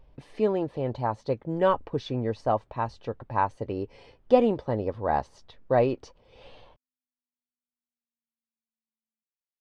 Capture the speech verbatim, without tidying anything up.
feeling fantastic, not pushing yourself past your capacity, getting plenty of rest, right?